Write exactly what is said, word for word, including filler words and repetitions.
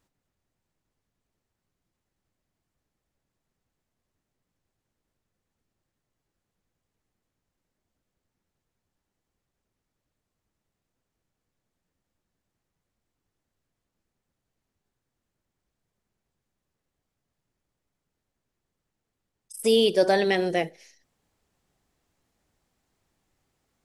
Sí, totalmente.